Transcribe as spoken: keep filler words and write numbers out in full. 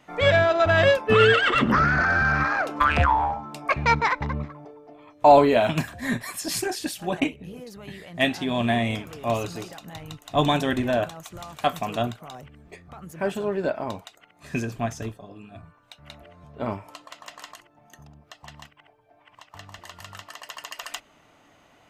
Oh yeah. Let's just wait. Enter your name. Oh, this is. Oh, mine's already there. Have fun, Dan. How's yours already there? Oh, because it's my save file, isn't it? Oh.